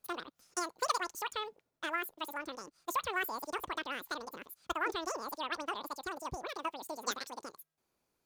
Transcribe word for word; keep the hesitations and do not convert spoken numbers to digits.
whatever. And think of it like short-term uh, loss versus long-term gain. The short-term loss is if you don't support Doctor Oz, it's better when you get to office. But the long-term gain is if you're a right-wing voter, it's like you're telling the G O P, we're not going to vote for your stooges and yeah, but actually the candidates.